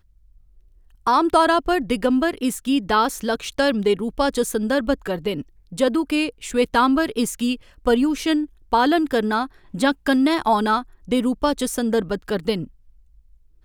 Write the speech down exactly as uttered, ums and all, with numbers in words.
आमतौरा पर दिगंबर इसगी दास लक्ष धर्म दे रूपा च संदर्भत करदे न, जदूं के श्वेतांबर इसगी पर्युशण, पालन करना जां कन्नै औना दे रूपा च संदर्भत करदे न।